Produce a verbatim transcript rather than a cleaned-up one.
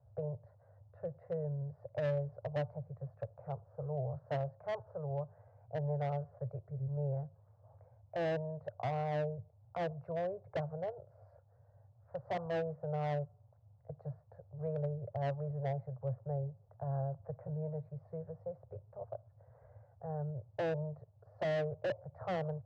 spent two terms as a Waitaki District Councillor. So I was councillor and then I was the Deputy Mayor. And I, I enjoyed governance. For some reason I, it just really uh, resonated with me, uh, the community service aspect of it. Um, and so at the time,